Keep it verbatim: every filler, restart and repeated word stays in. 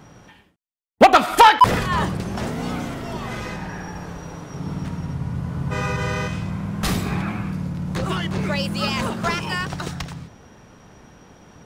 What the fuck? Crazy ass cracker.